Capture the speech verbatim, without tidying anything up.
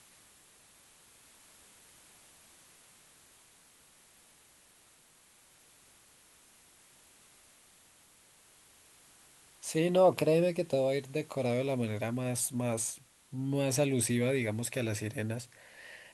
Sí, no, créeme que todo va a ir decorado de la manera más, más, más alusiva, digamos que a las sirenas.